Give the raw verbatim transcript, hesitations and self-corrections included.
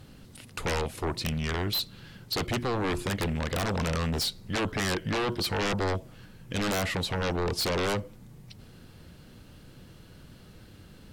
twelve, fourteen years. So people were thinking, like, I don't want to own this. European, Europe is horrible, international is horrible, et cetera.